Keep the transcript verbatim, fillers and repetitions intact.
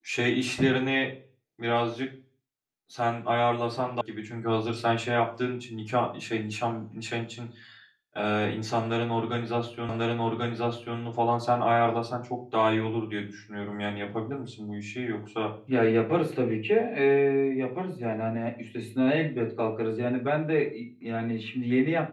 Şey işlerini birazcık sen ayarlasan da gibi çünkü hazır sen şey yaptığın için nikâh şey nişan nişan için, eee, insanların organizasyonların organizasyonunu falan sen ayarlasan çok daha iyi olur diye düşünüyorum. Yani yapabilir misin bu işi yoksa Ya yaparız tabii ki. Eee, yaparız yani, hani, üstesinden elbet kalkarız. Yani ben de, i yani şimdi yeni yap